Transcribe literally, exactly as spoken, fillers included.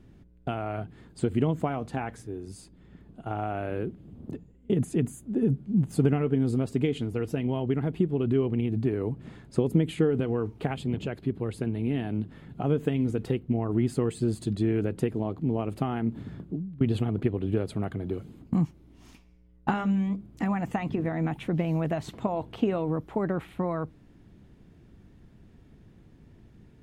Uh, so if you don't file taxes, uh, it's it's it, so they're not opening those investigations. They're saying, well, we don't have people to do what we need to do, so let's make sure that we're cashing the checks people are sending in. Other things that take more resources to do, that take a lot, a lot of time, we just don't have the people to do that, so we're not going to do it. Mm. Um, I want to thank you very much for being with us, Paul Keel, reporter for